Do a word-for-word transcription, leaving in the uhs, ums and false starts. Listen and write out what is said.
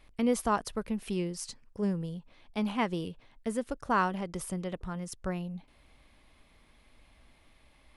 and his thoughts were confused, gloomy, and heavy, as if a cloud had descended upon his brain.